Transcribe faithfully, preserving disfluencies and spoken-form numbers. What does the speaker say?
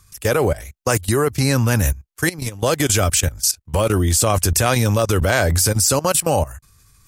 Getaway, like European linen, premium luggage options, buttery soft Italian leather bags, and so much more.